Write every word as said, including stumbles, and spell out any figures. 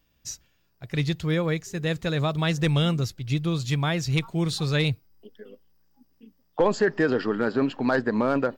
Acredito eu aí que você deve ter levado mais demandas, pedidos de mais recursos aí. Com certeza, Júlio. Nós vemos com mais demanda.